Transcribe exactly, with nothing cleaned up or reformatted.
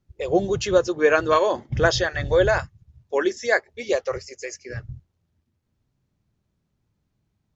Egun gutxi batzuk beranduago, klasean nengoela, poliziak bila etorri zitzaizkidan.